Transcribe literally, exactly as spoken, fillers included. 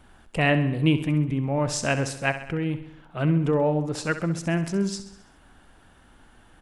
Can anything be more satisfactory under all the circumstances?